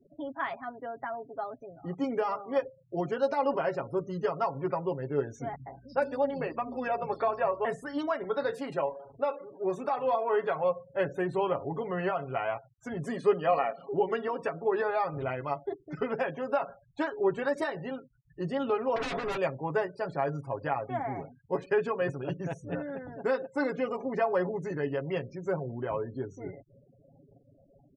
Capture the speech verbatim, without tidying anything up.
T 派他们就大陆不高兴了。一定的啊，嗯、因为我觉得大陆本来想说低调，那我们就当做没这回事。那结果你美方故意要这么高调说，哎、欸，是因为你们这个气球？那我是大陆啊，我也讲说，哎、欸，谁说的？我根本没要你来啊，是你自己说你要来。我们有讲过要让你来吗？对不对？就是这样。就我觉得现在已经。已经沦落到不能两国在像小孩子吵架的地步了，我觉得就没什么意思了。那、嗯、这个就是互相维护自己的颜面，其实很无聊的一件事。